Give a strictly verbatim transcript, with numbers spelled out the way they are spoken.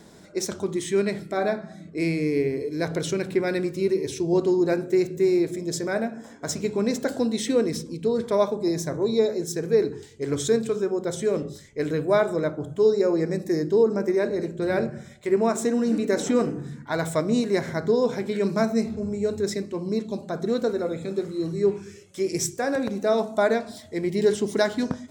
esas condiciones para eh, las personas que van a emitir eh, su voto durante este fin de semana. Así que con estas condiciones y todo el trabajo que desarrolla el CERVEL en los centros de votación, el resguardo, la custodia obviamente de todo el material electoral, queremos hacer una invitación a las familias, a todos aquellos más de un millón trescientos mil compatriotas de la región del Biobío que están habilitados para emitir el sufragio,